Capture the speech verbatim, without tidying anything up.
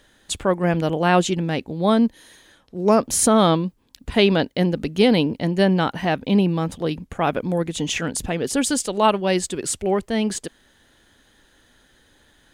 program that allows you to make one lump sum payment in the beginning and then not have any monthly private mortgage insurance payments. There's just a lot of ways to explore things. To